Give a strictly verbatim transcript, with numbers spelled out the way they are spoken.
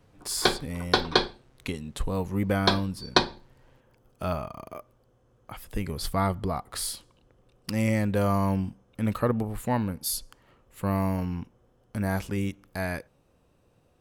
and getting twelve rebounds and uh, I think it was five blocks. And um, an incredible performance from an athlete at